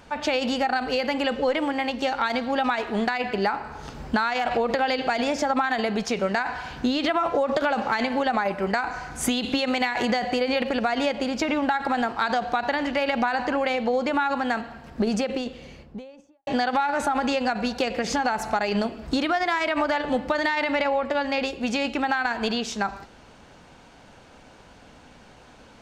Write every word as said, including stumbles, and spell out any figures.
പക്ഷേ ഏകീകരണം ഏതെങ്കിലും ഒരു മുന്നണിക്ക് അനുകൂലമായി ഉണ്ടായിട്ടില്ല. നായർ വോട്ടുകളിൽ വലിയ ശതമാനം ലഭിച്ചിട്ടുണ്ട്. ഈഴവ വോട്ടുകളും അനുകൂലമായിട്ടുണ്ട്. സി പി എമ്മിന് ഇത് തിരഞ്ഞെടുപ്പിൽ വലിയ തിരിച്ചടി ഉണ്ടാക്കുമെന്നും അത് പത്തനംതിട്ടയിലെ ഫലത്തിലൂടെ ബോധ്യമാകുമെന്നും ബി ജെ പി ദേശീയ നിർവാഹക സമിതി അംഗം പി കെ കൃഷ്ണദാസ് പറയുന്നു. ഇരുപതിനായിരം മുതൽ മുപ്പതിനായിരം വരെ വോട്ടുകൾ നേടി വിജയിക്കുമെന്നാണ് നിരീക്ഷണം.